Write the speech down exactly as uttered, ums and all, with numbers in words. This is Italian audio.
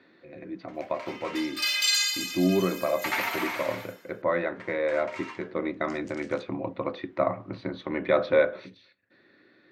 e, diciamo, ho fatto un po' di, di tour, ho imparato un sacco di cose e poi anche architettonicamente mi piace molto la città, nel senso mi piace